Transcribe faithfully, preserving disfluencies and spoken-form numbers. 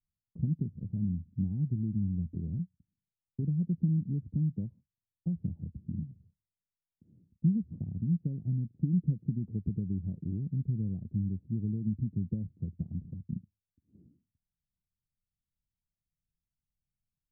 Kommt es aus einem nahegelegenen Labor oder hat es seinen Ursprung doch außerhalb Chinas? Diese Fragen soll eine zehnköpfige Gruppe der W H O unter der Leitung des Virologen Peter Daszak beantworten.